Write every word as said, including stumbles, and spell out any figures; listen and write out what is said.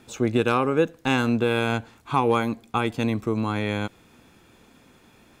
we get out of it, and uh, how I, I can improve my uh,